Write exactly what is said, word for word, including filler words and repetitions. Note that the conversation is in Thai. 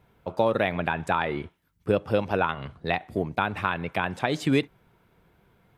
แล้วก็แรงบันดาลใจเพื่อเพิ่มพลังและภูมิต้านทานในการใช้ชีวิต